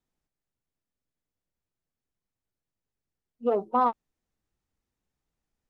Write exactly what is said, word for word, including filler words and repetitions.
有吗？